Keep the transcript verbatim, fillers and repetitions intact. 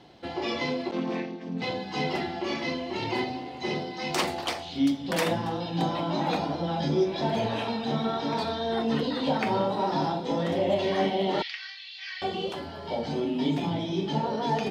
一山二山二山越え奥に咲いた